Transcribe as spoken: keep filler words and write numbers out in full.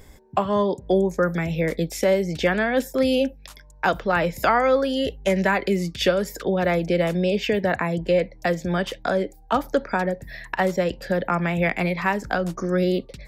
all over my hair. It says generously, apply thoroughly, and that is just what I did. I made sure that I get as much uh, of the product as I could on my hair, and it has a great